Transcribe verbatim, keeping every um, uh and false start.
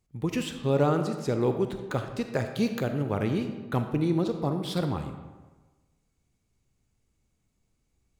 بہٕ چھس حیران ز ژےٚ لوگُتھ کانٛہہ تہ تحقیق کرنہٕ ورٲیی کمپنی منٛز پنن سرمایہ۔